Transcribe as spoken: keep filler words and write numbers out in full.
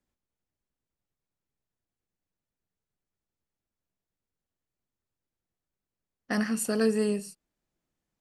انا حاسه لذيذ.